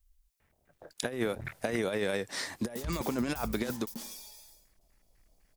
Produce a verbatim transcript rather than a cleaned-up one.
ايوه ايوه ايوه ايوه. ده ايام ما كنا بنلعب بجد.